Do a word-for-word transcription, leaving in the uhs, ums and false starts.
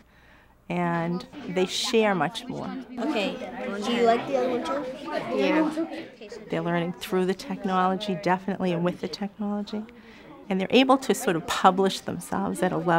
and they share much more. Okay, do you like the other one too? Yeah. They're learning through the technology, definitely, and with the technology. And they're able to sort of publish themselves at a level